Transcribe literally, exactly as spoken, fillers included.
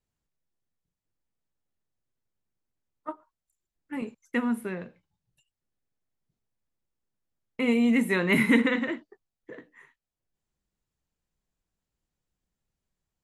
あ、はい、してます。えー、いいですよね。